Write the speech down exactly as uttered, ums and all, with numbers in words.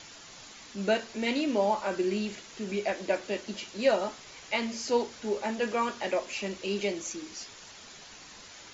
But many more are believed to be abducted each year and sold to underground adoption agencies.